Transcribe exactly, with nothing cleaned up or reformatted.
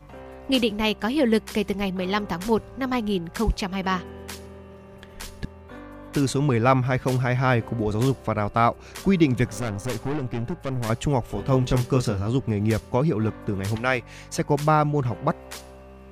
Nghị định này có hiệu lực kể từ ngày mười lăm tháng một năm hai nghìn không trăm hai mươi ba. Từ số mười lăm trên hai nghìn không trăm hai mươi hai của Bộ Giáo dục và Đào tạo quy định việc giảng dạy khối lượng kiến thức văn hóa trung học phổ thông trong cơ sở giáo dục nghề nghiệp có hiệu lực từ ngày hôm nay sẽ có ba môn học bắt